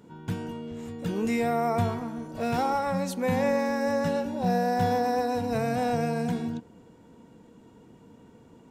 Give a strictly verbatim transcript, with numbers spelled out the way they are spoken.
in the eyes met.